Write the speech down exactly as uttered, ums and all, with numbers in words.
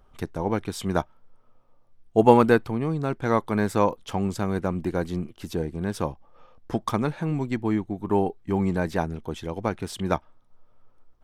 하겠다고 밝혔습니다. 오바마 대통령이 이날 백악관에서 정상회담 뒤 가진 기자회견에서 북한을 핵무기 보유국으로 용인하지 않을 것이라고 밝혔습니다.